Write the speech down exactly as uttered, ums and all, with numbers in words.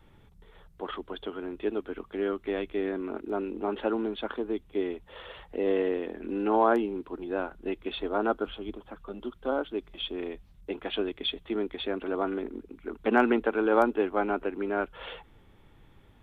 Por supuesto que lo entiendo, pero creo que hay que lanzar un mensaje de que eh, no hay impunidad, de que se van a perseguir estas conductas, de que se, en caso de que se estimen que sean relevan- penalmente relevantes, van a terminar